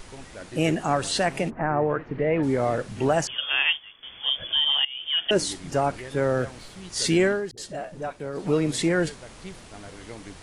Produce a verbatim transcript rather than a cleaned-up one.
In our second hour today, we are blessed. Doctor Sears, uh, Doctor William Sears.